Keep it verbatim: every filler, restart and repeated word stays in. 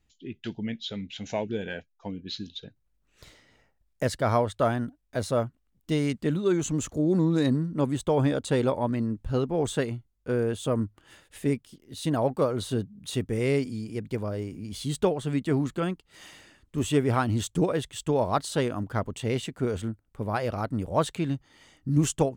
et dokument, som, som Fagbladet er kommet i besiddelse af. Asger Haustein, altså det, det lyder jo som skruen ude ende, når vi står her og taler om en Padborg-sag, øh, som fik sin afgørelse tilbage i, ja, det var i, i sidste år, så vidt jeg husker, ikke? Du siger, at vi har en historisk stor retssag om cabotagekørsel på vej i retten i Roskilde. Nu står